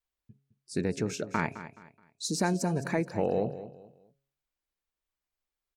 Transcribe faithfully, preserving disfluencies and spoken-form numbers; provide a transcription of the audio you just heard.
指的就是爱。十三章的开头，